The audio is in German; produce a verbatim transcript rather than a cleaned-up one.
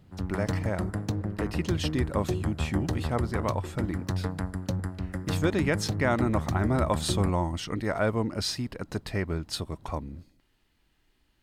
Black Hair. Der Titel steht auf YouTube, ich habe sie aber auch verlinkt. Ich würde jetzt gerne noch einmal auf Solange und ihr Album A Seat at the Table zurückkommen.